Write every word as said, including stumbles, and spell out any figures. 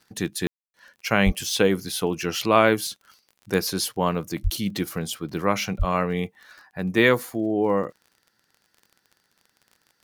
to, to trying to save the soldiers' lives. This is one of the key differences with the Russian army, and therefore